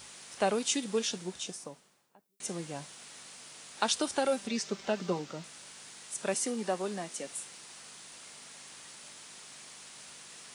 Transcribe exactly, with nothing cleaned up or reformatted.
Второй чуть больше двух часов, ответила я. А что второй приступ так долго? Спросил недовольный отец.